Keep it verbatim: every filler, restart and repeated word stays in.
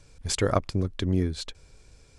Mister Upton looked amused.